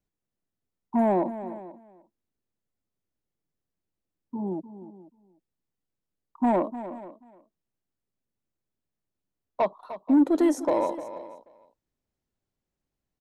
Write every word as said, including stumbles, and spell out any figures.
うん。うん。はい。あ、本当ですか？